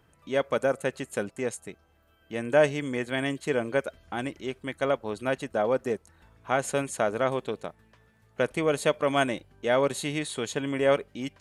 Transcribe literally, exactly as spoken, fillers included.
या पदार्थाची चलती असते। यंदाही मेजवान्यांची रंगत आणि एकमेकाला भोजनाची दावत देत हा सण साजरा होत होता। प्रतिवर्षाप्रमाणे यावर्षीही सोशल मीडियावर ईद